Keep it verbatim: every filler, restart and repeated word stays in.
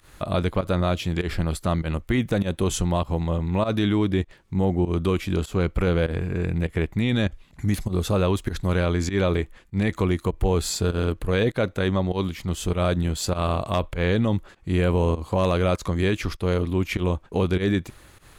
adekvatan način riješeno stambeno pitanje. To su mahom mladi ljudi, mogu doći do svoje prve nekretnine. Mi smo do sada uspješno realizirali nekoliko P O S projekata, imamo odličnu suradnju sa A P N-om i evo hvala gradskom vijeću što je odlučilo odrediti